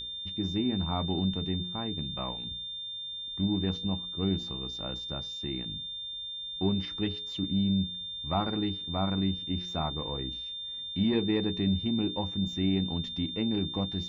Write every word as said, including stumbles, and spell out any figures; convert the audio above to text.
ich gesehen habe unter dem Feigenbaum. Du wirst noch Größeres als das sehen. Und spricht zu ihm, wahrlich, wahrlich, ich sage euch, ihr werdet den Himmel offen sehen und die Engel Gottes